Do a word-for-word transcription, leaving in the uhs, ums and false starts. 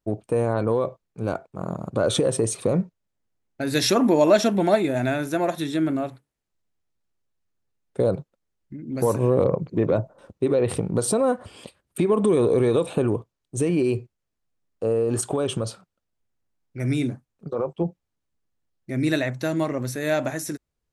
وبتاع اللي هو لا ما بقى شيء اساسي، فاهم؟ زي الشرب، والله شرب ميه يعني، انا زي ما رحت الجيم النهارده. فعلا. بس. حوار بيبقى بيبقى رخم. بس انا في برضو رياضات حلوه. زي ايه؟ آه السكواش مثلا. جميله. جربته؟ جميله، لعبتها مره بس هي بحس